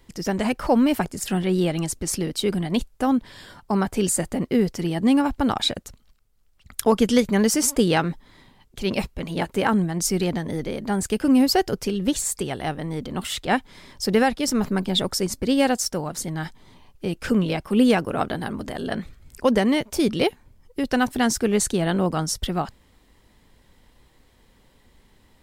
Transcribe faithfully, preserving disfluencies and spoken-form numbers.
Utan det här kommer ju faktiskt från regeringens beslut tjugonitton om att tillsätta en utredning av apanaget. Och ett liknande system kring öppenhet, det används ju redan i det danska kungahuset och till viss del även i det norska. Så det verkar ju som att man kanske också inspirerats då av sina eh, kungliga kollegor av den här modellen. Och den är tydlig, utan att för den skulle riskera någons privat.